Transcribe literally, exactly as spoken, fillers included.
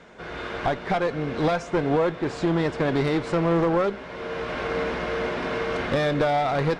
I cut it in less than wood, assuming it's going to behave similar to the wood. And uh, I hit